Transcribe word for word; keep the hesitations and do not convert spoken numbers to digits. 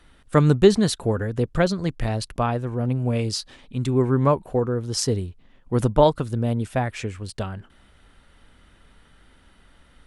From the business quarter, they presently passed by the running ways into a remote quarter of the city, where the bulk of the manufactures was done.